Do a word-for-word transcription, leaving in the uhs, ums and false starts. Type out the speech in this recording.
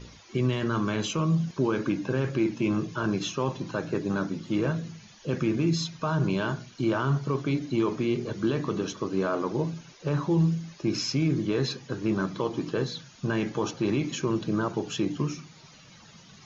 Είναι ένα μέσον που επιτρέπει την ανισότητα και την αδικία, επειδή σπάνια οι άνθρωποι οι οποίοι εμπλέκονται στο διάλογο έχουν τις ίδιες δυνατότητες να υποστηρίξουν την άποψή τους